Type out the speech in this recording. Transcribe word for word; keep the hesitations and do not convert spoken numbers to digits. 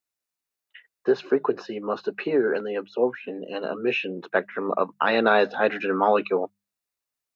This frequency must appear in the absorption and emission spectrum of ionized hydrogen molecule.